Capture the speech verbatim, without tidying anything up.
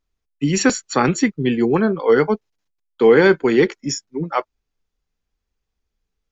Dieses zwanzig Millionen Euro teure Projekt ist nun ab.